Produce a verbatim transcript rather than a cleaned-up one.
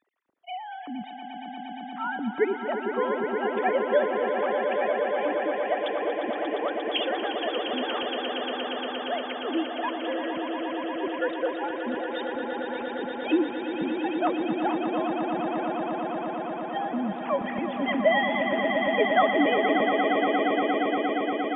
Pretty skeptical. I try to feel it.